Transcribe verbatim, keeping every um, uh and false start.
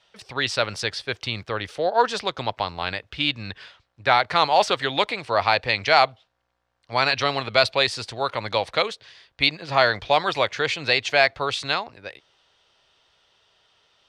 three seven six, one five three four, or just look them up online at peden dot com. Also, if you're looking for a high-paying job, why not join one of the best places to work on the Gulf Coast? Peden is hiring plumbers, electricians, H V A C personnel. They